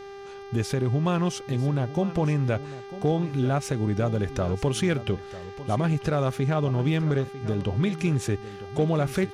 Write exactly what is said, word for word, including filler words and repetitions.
de seres humanos en una componenda con la seguridad del Estado. Por cierto, la magistrada ha fijado noviembre del dos mil quince como la fecha